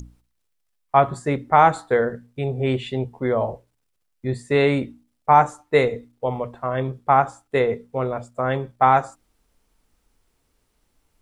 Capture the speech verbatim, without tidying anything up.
How to say pastor in Haitian Creole? You say paste one more time, paste one last time, paste.